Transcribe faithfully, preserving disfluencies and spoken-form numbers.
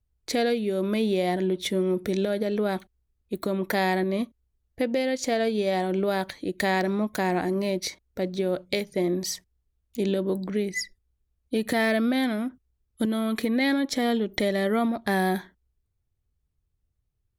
calo yo me yero lucungu pi loc alwak i kom kara-ni pe bedo calo yero lwak i kara mukato angec pa jo Athens i lobo Greece. I kara meno onongo ki neno calo lutela romo a